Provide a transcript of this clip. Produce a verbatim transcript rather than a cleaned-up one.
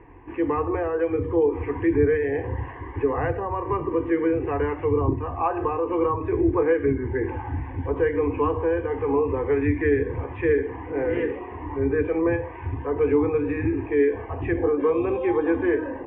के बाद में आज हम इसको छुट्टी दे रहे हैं। जो आया था हमारे पास तो बच्चे का वजन साढ़े आठ सौ ग्राम था, आज बारह सौ ग्राम से ऊपर है बेबी वेट। बच्चा एकदम स्वस्थ है। डॉक्टर मनोज धाकर जी के अच्छे निर्देशन में, डॉक्टर जोगेंद्र जी के अच्छे प्रबंधन की वजह से